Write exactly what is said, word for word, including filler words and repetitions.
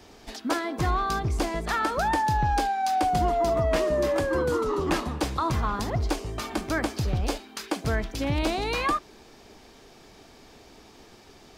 My dog says, ah, woo! Al-Hajj, birthday, birthday.